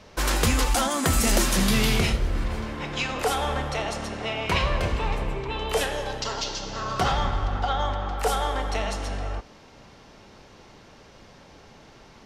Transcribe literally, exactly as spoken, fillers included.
You own the destiny. You own the destiny.